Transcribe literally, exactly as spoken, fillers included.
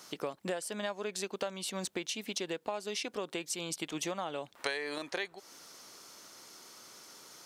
De asemenea, vor executa misiuni specifice de pază și protecție instituțională. Pe întreg